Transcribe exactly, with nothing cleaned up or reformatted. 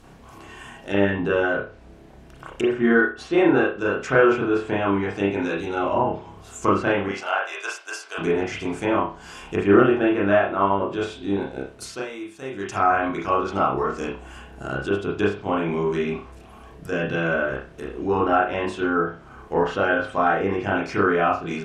And uh, if you're seeing the, the trailers for this film, you're thinking that, you know, oh, for the same reason I did, this this is going to be an interesting film. If you're really thinking that and all, just you know, save save your time, because it's not worth it. Uh, just a disappointing movie that uh, will not answer or satisfy any kind of curiosities